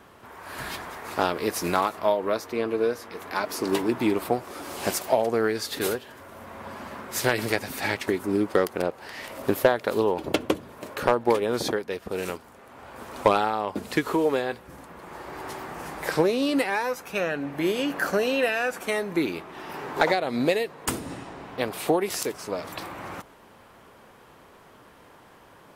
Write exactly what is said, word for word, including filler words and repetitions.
Um, it's not all rusty under this. It's absolutely beautiful. That's all there is to it. It's not even got the factory glue broken up. In fact, that little cardboard insert they put in them. Wow, too cool, man. Clean as can be, clean as can be. I got a minute and forty-six left.